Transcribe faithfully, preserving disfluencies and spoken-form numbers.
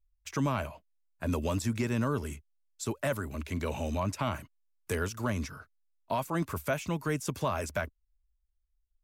extra mile, and the ones who get in early so everyone can go home on time. There's Grainger, offering professional-grade supplies back